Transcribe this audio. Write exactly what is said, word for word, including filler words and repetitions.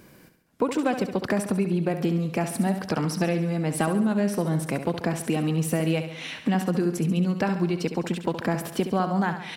Počúvate podcastový výber denníka SME, v ktorom zverejňujeme zaujímavé slovenské podcasty a minisérie. V nasledujúcich minútach budete počuť podcast Teplá vlna.